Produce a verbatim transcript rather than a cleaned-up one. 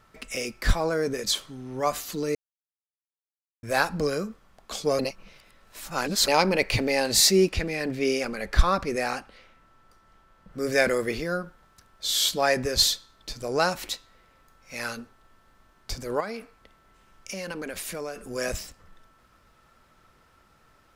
a color that's roughly that blue. Close. Fine. So now I'm going to Command C, Command V. I'm going to copy that, move that over here, slide this to the left and to the right, and I'm going to fill it with